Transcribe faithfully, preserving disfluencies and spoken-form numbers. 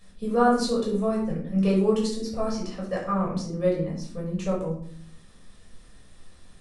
He rather sought to avoid them, and gave orders to his party to have their arms in readiness for any trouble.